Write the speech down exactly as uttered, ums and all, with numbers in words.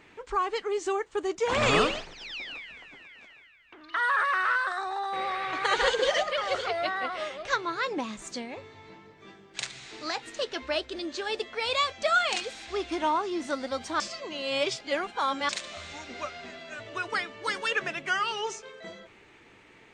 Private resort for the day. Huh? Come on, Master. Let's take a break and enjoy the great outdoors. We could all use a little time. Wait, wait, wait, wait a minute, girls.